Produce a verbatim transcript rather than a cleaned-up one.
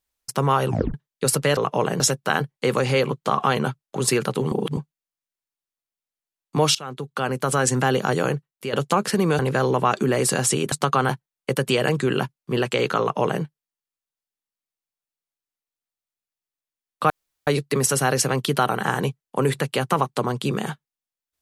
maailmaa, jossa Perla olennasettään ei voi heiluttaa aina, kun siltä tuntuu. Mossaan tukkaani tasaisin väliajoin, tiedottaakseni myöni vellovaa yleisöä siitä takana, että tiedän kyllä, millä keikalla olen. Kaiuttimissa särisevän kitaran ääni on yhtäkkiä tavattoman kimeä.